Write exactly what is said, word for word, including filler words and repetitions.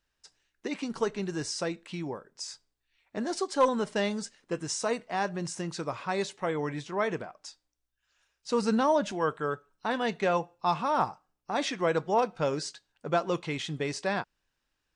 they can click into the site keywords. And this will tell them the things that the site admins thinks are the highest priorities to write about. So as a knowledge worker, I might go, aha, I should write a blog post about location-based apps.